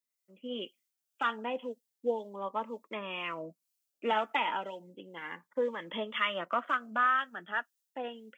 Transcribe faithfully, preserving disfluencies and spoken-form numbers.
ที่ฟังได้ทุกวงแล้วก็ทุกแนวแล้วแต่อารมณ์จริงนะคือเหมือนเพลงไทยอ่ะก็ฟังบ้างเหมือนถ้าเพลงเพ